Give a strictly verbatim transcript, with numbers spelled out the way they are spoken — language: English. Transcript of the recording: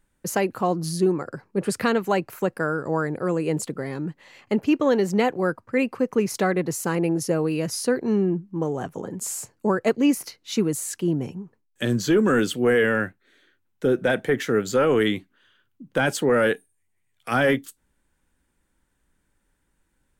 a site called Zoomer, which was kind of like Flickr or an early Instagram. And people in his network pretty quickly started assigning Zoe a certain malevolence, or at least she was scheming. And Zoomer is where the, that picture of Zoe, that's where I, I